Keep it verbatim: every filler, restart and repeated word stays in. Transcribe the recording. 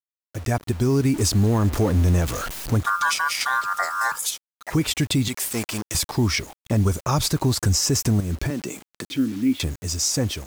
Adaptability is more important than ever. When quick strategic thinking is crucial, and with obstacles consistently impending, determination is essential.